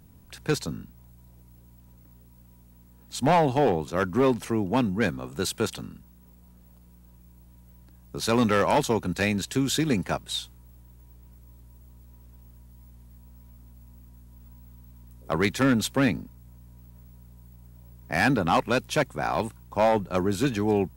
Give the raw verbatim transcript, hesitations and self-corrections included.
piston. Small holes are drilled through one rim of this piston. The cylinder also contains two sealing cups. A return spring, and an outlet check valve called a residual